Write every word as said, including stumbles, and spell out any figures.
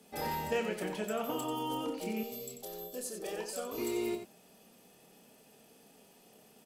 Then return to the home key. Listen, man, it's so easy.